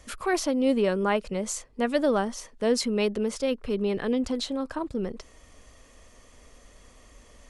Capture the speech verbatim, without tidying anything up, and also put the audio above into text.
Of course I knew the unlikeness. Nevertheless, those who made the mistake paid me an unintentional compliment.